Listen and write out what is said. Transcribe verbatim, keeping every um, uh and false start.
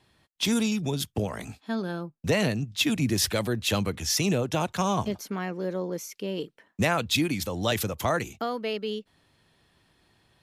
Judy was boring. Hello. Then Judy discovered Chumba Casino dot com. It's my little escape. Now Judy's the life of the party. Oh, baby.